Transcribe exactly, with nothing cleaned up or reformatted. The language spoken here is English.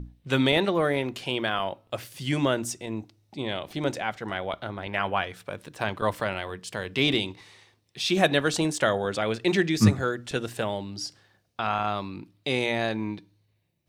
The Mandalorian came out a few months in, you know, a few months after my uh, my now wife, but at the time girlfriend and I were started dating. She had never seen Star Wars. I was introducing mm. her to the films, um, and